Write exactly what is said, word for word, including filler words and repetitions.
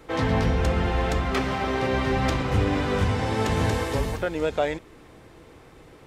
গল্পটা নিমা কাহিনী